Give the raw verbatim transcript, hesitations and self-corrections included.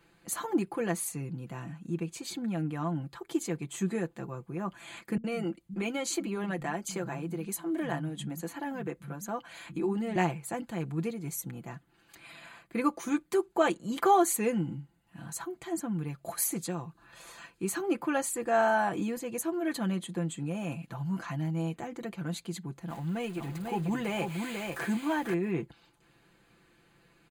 성 니콜라스입니다. 이백칠십 년경 터키 지역의 주교였다고 하고요. 그는 매년 십이월마다 지역 아이들에게 선물을 나눠주면서 사랑을 베풀어서 이 오늘날 산타의 모델이 됐습니다. 그리고 굴뚝과 이것은 성탄 선물의 코스죠. 이 성 니콜라스가 이웃에게 선물을 전해주던 중에 너무 가난해 딸들을 결혼시키지 못하는 엄마 얘기를 듣고 몰래, 몰래 금화를